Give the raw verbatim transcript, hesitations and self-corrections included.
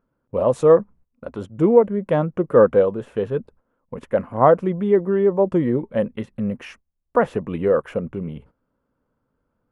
Well, sir, let us do what we can to curtail this visit, which can hardly be agreeable to you and is inexpressibly irksome to me."